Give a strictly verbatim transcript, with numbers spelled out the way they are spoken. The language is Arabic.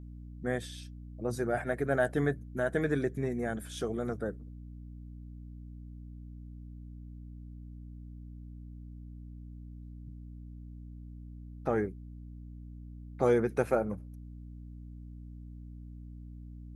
ماشي خلاص، يبقى احنا كده نعتمد نعتمد الاتنين يعني في الشغلانة بتاعتنا. طيب. طيب اتفقنا.